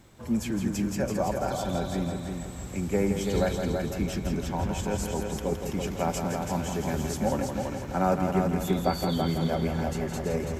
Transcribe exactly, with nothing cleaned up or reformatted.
Through the details of that, and I've been engaged directly with the Taoiseach and the Taoiseach. I spoke to both the Taoiseach last night, Taoiseach again this morning, and I'll be giving you feedback on the meeting that we had here today.